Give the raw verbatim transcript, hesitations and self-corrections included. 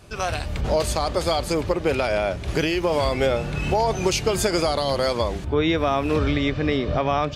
और सात हजार से ऊपर बिल आया है। गरीब आवाम है, बहुत मुश्किल से गुजारा हो रहा है आवाम। कोई आवाम नू रिलीफ नहीं। आवाम